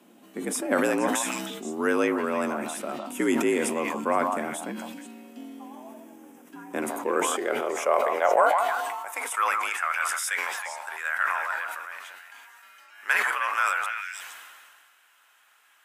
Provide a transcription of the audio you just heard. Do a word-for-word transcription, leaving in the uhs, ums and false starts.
You can see everything looks really, really nice though. Q E D is local broadcasting. And of course, you got Home Shopping Network. I think it's really neat how it has a signal quality there and all that information. Many people don't know there's